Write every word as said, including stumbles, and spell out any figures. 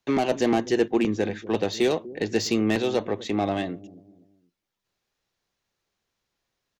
L'emmagatzematge de purins de l'explotació és de cinc mesos aproximadament.